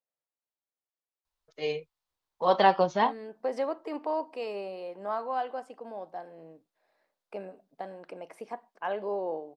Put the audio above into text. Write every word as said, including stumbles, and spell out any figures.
Sí. ¿Otra cosa? Mm, pues llevo tiempo que no hago algo así como tan que m tan que me exija algo